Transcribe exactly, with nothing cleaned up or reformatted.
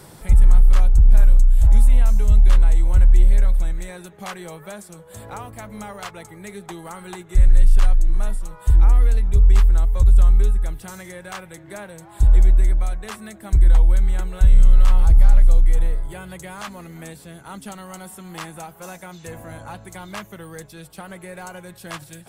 Painting my foot off the pedal. You see I'm doing good, now you wanna be here, don't claim me as a part of your vessel. I don't copy my rap like you niggas do, I'm really getting this shit off the muscle. I don't really do beef and I focus on music, I'm trying to get out of the gutter. If you think about this, then come get up with me, I'm letting you know I gotta go get it. Young nigga, I'm on a mission, I'm trying to run up some mans, I feel like I'm different. I think I'm meant for the riches, trying to get out of the trenches.